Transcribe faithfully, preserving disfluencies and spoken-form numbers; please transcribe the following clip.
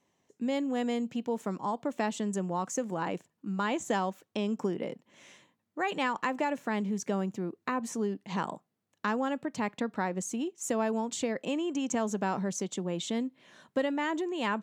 Men, women, people from all professions and walks of life, myself included. Right now, I've got a friend who's going through absolute hell. I want to protect her privacy, so I won't share any details about her situation, but imagine the